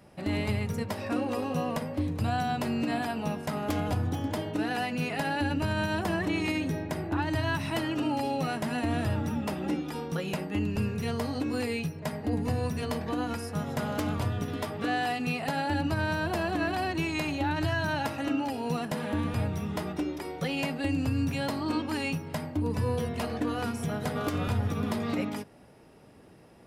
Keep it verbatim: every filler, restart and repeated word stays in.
ليت بحب ما منا مفر باني امالي على حلم وهم طيب قلبي وهو قلبه صخر باني امالي على حلم وهم طيب قلبي وهو قلبه صخر